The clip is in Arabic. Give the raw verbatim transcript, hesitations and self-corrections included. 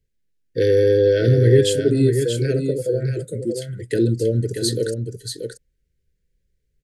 آه، انا مجال آه، انا شغلي مجال فلها علاقه شغلي طبعا فلها علاقه بالكمبيوتر، طبعا هنتكلم طبعا بتفاصيل اكتر.